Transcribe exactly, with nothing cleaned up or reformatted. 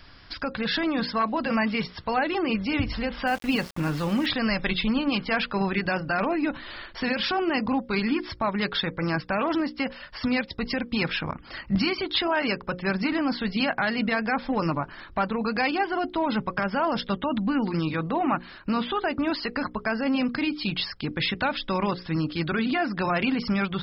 к лишению свободы на десять с половиной и девять лет соответственно за умышленное причинение тяжкого вреда здоровью, совершенное группой лиц, повлекшее по неосторожности смерть потерпевшего. Десять человек подтвердили на суде алиби Агафонова. Подруга Гаязова тоже показала, что тот был у нее дома, но суд отнесся к их показаниям критически, посчитав, что родственники и друзья сговорились между